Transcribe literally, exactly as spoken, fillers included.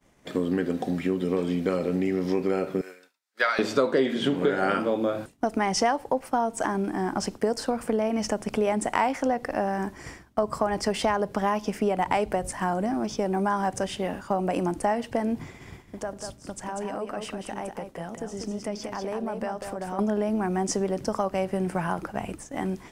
Dat was met een computer als hij daar een nieuwe fotograaf. Ja, is het ook even zoeken. Ja. En dan, uh... Wat mij zelf opvalt aan, uh, als ik beeldzorg verleen, is dat de cliënten eigenlijk uh, ook gewoon het sociale praatje via de iPad houden. Wat je normaal hebt als je gewoon bij iemand thuis bent. Dat, dat, dat hou je ook als je met de iPad belt. Het is niet dat je alleen maar belt voor de handeling, maar mensen willen toch ook even hun verhaal kwijt. En